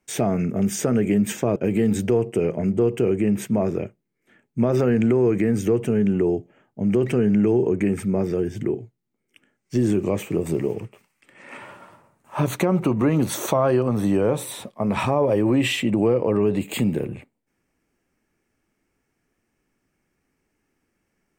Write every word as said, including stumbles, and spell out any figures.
son, and son against father, against daughter, and daughter against mother, mother-in-law against daughter-in-law, and daughter-in-law against mother-in-law. This is the gospel of the Lord. I have come to bring fire on the earth, and how I wish it were already kindled.